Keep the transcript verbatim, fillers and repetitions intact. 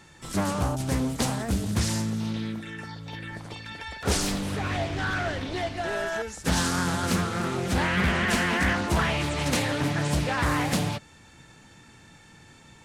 Dropping tanks. Sayonara, nigga. There's a starman waiting in the sky.